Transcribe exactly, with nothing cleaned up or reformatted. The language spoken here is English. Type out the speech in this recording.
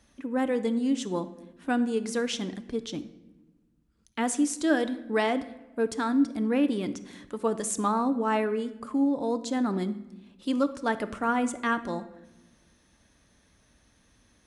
redder than usual from the exertion of pitching. As he stood, red, rotund, and radiant, before the small, wiry, cool old gentleman, he looked like a prize apple